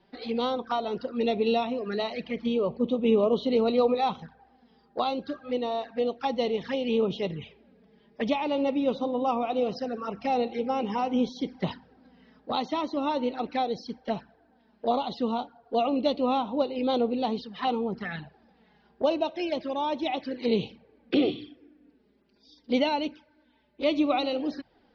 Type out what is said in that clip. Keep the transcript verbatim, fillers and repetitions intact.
الإيمان قال أن تؤمن بالله وملائكته وكتبه ورسله واليوم الآخر، وأن تؤمن بالقدر خيره وشره. فجعل النبي صلى الله عليه وسلم أركان الإيمان هذه الستة، وأساس هذه الأركان الستة ورأسها وعمدتها هو الإيمان بالله سبحانه وتعالى، والبقية راجعة إليه. لذلك يجب على المسلم